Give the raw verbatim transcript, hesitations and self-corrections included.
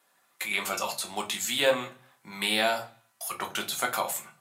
gegebenenfalls auch zu motivieren, mehr Produkte zu verkaufen.